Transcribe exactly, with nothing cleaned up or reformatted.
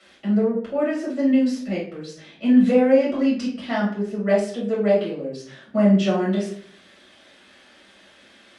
and the reporters of the newspapers invariably decamp with the rest of the regulars when Jarndyce